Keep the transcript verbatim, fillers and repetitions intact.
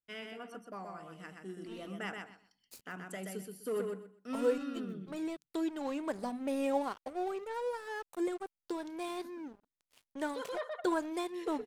แม่ก็สปอยค่ะคือเลี้ยงแบบตามใจสุดๆเอ้ยไม่เรียกตุยหนุยเหมือนลอมเมลอ่ะโอ้ยน่ารักเขาเรียกว่าตัวแน่นน้องแค่ตัวแน่น